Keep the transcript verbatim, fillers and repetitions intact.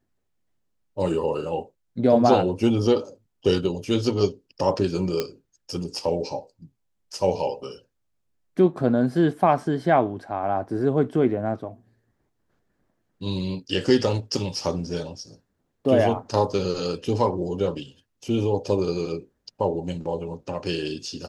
哦，有啊有，通常有吗？我觉得这，对对，我觉得这个搭配真的真的超好，超好的。就可能是法式下午茶啦，只是会醉的那种。嗯，也可以当正餐这样子。就是说对啊，它的就法国料理，就是说它的法国面包就搭配其他